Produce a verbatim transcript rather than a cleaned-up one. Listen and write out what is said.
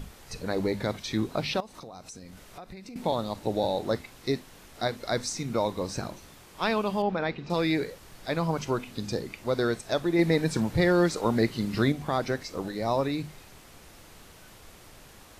and I wake up to a shelf collapsing, a painting falling off the wall. Like, it, I've, I've seen it all go south. I own a home, and I can tell you, I know how much work it can take. Whether it's everyday maintenance and repairs, or making dream projects a reality,